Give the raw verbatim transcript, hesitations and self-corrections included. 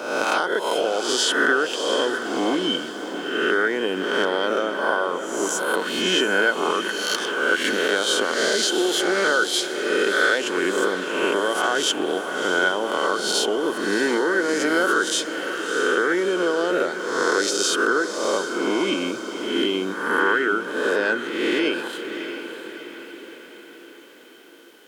I call the spirit of we. Marion and Yolanda are with Cohesion Network. Our two guests are high school sweethearts. They graduated from Rough High School and now are the soul of community organizing efforts. Marion and Yolanda embrace the spirit of we being greater than me.